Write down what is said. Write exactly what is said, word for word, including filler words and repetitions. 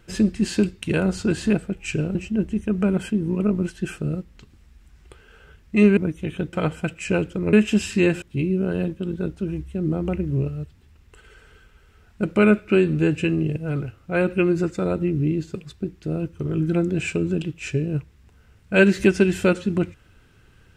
Sentisse il chiasso e si affacciò. Che bella figura avresti fatto. Invece che ha affacciato, invece si effettiva e ha gridato che chiamava le guardie. E poi la tua idea geniale. Hai organizzato la rivista, lo spettacolo, il grande show del liceo. Hai rischiato di farti bocciare.